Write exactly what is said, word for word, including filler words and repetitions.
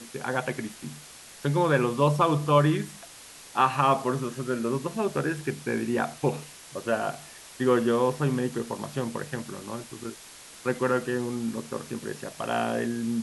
este, Agatha Christie. Son como de los dos autores, ajá, por eso son de los dos autores que te diría, ¡puf! O sea, digo, yo soy médico de formación, por ejemplo, ¿no? Entonces, recuerdo que un doctor siempre decía, para el